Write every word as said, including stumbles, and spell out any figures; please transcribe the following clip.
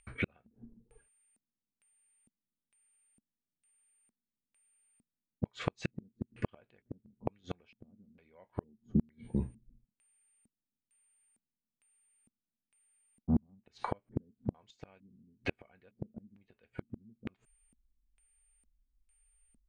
Oxford City hat sich bereit erklärt, die kommende soll das Stadion der York Road zumieten. Das Court Place Farm Stadion, der Verein derzeit angemietet, erfüllt die Mindestanforderungen